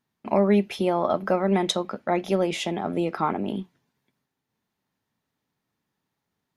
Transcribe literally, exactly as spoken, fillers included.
or repeal of governmental regulation of the economy.